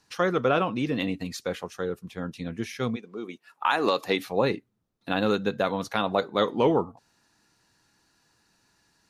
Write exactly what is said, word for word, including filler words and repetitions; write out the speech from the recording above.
trailer, but I don't need an anything special trailer from Tarantino. Just show me the movie. I loved Hateful Eight, and I know that that, that one was kind of like lower.